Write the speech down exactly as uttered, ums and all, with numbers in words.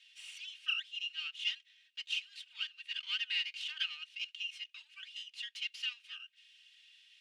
safer heating option, but choose one with an automatic shutoff in case it overheats or tips over.